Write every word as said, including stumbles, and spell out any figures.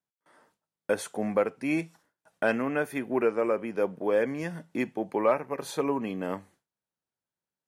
Es convertí en una figura de la vida bohèmia i popular barcelonina.